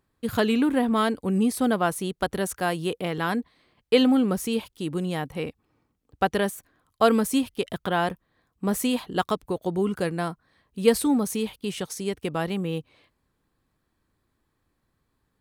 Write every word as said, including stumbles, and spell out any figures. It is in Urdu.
خلیل الرحمن انیس سو نواسی پطرس کا یہ اعلان علم المسیح کی بنیاد ہے پطرس اور مسیح کے اقرار، مسیح لقب کو قبول کرنا، یسوع مسیح کی شخصیت کے بارے میں